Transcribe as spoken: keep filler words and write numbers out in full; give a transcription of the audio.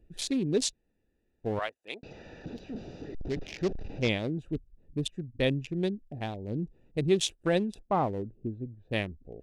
I've seen this before, I think. Mister Pickwick shook hands with Mister Benjamin Allen, and his friends followed his example.